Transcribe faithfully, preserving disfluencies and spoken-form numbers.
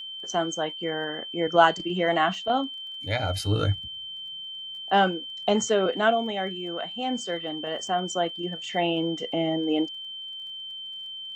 it sounds like you're you're glad to be here in Nashville. Yeah, absolutely. Um, and so not only are you a hand surgeon, but it sounds like you have trained in the